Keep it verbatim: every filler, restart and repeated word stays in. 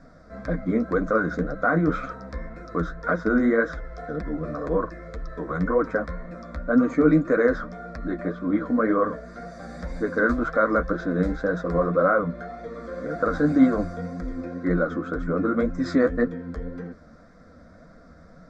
Aquí encuentra destinatarios, pues hace días el gobernador Rubén Rocha anunció el interés de que su hijo mayor de querer buscar la presidencia de Salvador Alvarado. Y ha trascendido que la sucesión del veintisiete